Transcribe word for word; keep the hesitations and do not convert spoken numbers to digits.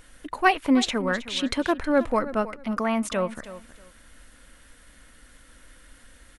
Quite finished her work, she took up her report book and glanced over it.